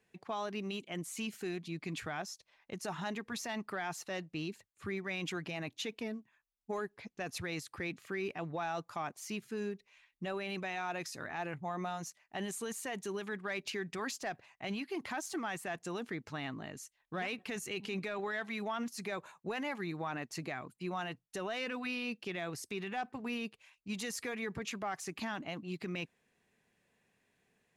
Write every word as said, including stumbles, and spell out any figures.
Quality meat and seafood you can trust. It's one hundred percent grass-fed beef, free-range organic chicken, pork that's raised crate-free, and wild-caught seafood. No antibiotics or added hormones. And as Liz said, delivered right to your doorstep. And you can customize that delivery plan, Liz, right? Because it can go wherever you want it to go, whenever you want it to go. If you want to delay it a week, you know, speed it up a week, you just go to your ButcherBox account and you can make